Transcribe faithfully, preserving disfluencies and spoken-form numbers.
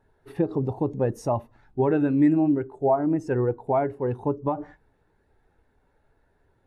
Fiqh of the khutbah itself. What are the minimum requirements that are required for a khutbah?